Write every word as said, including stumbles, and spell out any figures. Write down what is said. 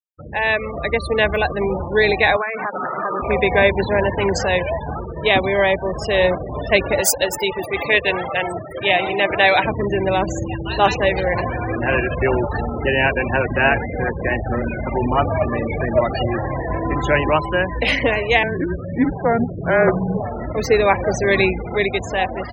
Um, I guess we never let them really get away, hadn't had a few big overs or anything, so yeah, we were able to take it as, as deep as we could, and, and yeah, you never know what happens in the last last over. Really. And how did it feel getting out there and have it back? First game for a couple of months, I mean, it seemed like you didn't show any rust there. Yeah, it was, it was fun. Um, Obviously, the Wacker is a really, really good surface.